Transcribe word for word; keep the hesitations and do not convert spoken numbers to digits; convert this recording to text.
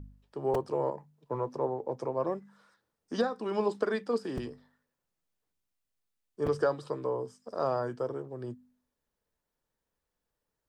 tuvo otro, con otro, otro varón. Y ya, tuvimos los perritos y, y nos quedamos con dos. Ay, está re bonito.